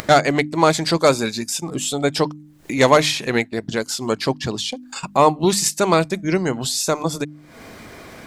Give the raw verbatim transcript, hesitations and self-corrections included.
Ya emekli maaşını çok az vereceksin. Üstüne de çok yavaş emekli yapacaksın. Böyle çok çalışacak. Ama bu sistem artık yürümüyor. Bu sistem nasıl